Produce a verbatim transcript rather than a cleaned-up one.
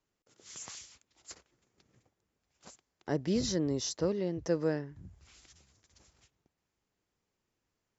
обиженные что ли нтв